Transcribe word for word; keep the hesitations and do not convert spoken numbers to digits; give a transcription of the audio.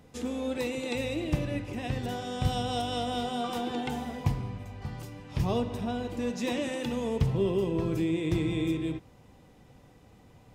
সুরের খেলা হঠাৎ যেন ভোরে